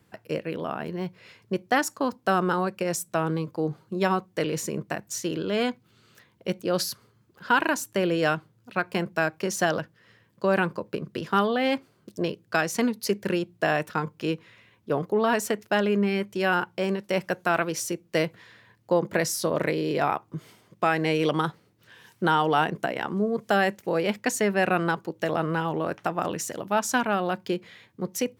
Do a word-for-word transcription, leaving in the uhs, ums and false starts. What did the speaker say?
erilainen. Niin tässä kohtaa mä oikeastaan niin kuin jaottelisin tätä silleen, että jos harrastelija rakentaa kesällä koirankopin pihalleen, niin kai se nyt sitten riittää, että hankkii jonkunlaiset välineet ja ei nyt ehkä tarvitse sitten kompressoria ja paineilmanaulainta ja muuta. Että voi ehkä sen verran naputella nauloja tavallisella vasarallakin, mutta sitten